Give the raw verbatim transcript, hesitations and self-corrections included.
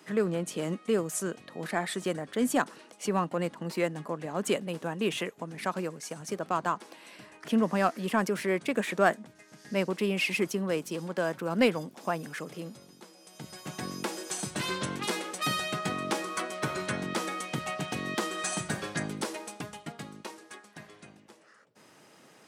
六年前六四屠杀事件的真相，希望国内同学能够了解那段历史。我们稍后有详细的报道。听众朋友，以上就是这个时段美国之音时事经纬节目的主要内容，欢迎收听。